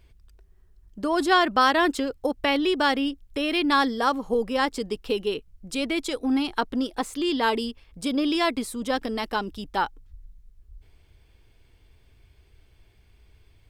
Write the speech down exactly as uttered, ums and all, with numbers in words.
दो ज्हार बारां च, ओह् पैह्‌ली बारी तेरे नाल लव हो गया च दिक्खे गे, जेह्‌दे च उ'नें अपनी असली लाड़ी जेनेलिया डिसूजा कन्नै कम्म कीता।